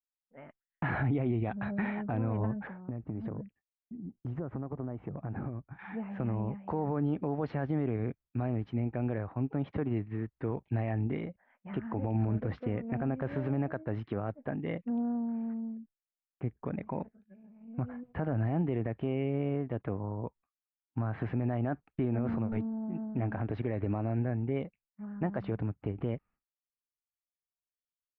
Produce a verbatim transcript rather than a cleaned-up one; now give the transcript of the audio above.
ね。いやいやいや、すあごいなの、んか、なんて言うんでしょはい。う。実はそんなことないですよ。あの、いやいやいその、やいや。公募に応募し始める前のいちねんかんぐらいは本当に一人でずっと悩んで、いやー、結構悶そうですよ々として、なかなか進めなかっね。た時期はあったんで、うーん。結構ね、こう、まあ、ただ悩んでるだけだと、まあ、進めないなっていううーのを、その、いなんかん。半年ぐらいで学んだんで、あなんかしようと思って、で、